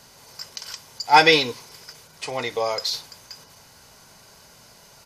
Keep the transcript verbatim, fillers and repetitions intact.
I mean, twenty bucks.